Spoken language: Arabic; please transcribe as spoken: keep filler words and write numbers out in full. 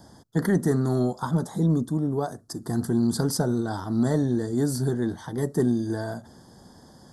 فكرة انه احمد حلمي طول الوقت كان في المسلسل عمال يظهر الحاجات